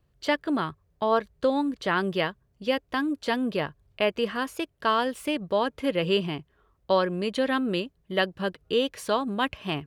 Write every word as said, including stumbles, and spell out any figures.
चकमा और तोंगचांग्या या तंचंग्या ऐतिहासिक काल से बौद्ध रहे हैं और मिजोरम में लगभग एक सौ मठ हैं।